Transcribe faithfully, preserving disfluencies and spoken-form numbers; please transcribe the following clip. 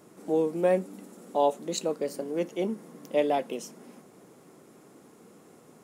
movement of dislocation within a lattice.